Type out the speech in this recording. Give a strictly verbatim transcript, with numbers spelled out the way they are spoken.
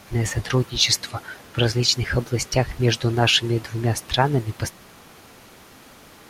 Сотрудничество в различных областях между нашими двумя странами постоянно